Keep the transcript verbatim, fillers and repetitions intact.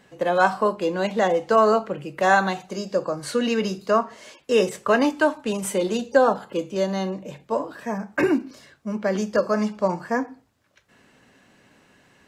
El trabajo que no es la de todos, porque cada maestrito con su librito, es con estos pincelitos que tienen esponja, un palito con esponja,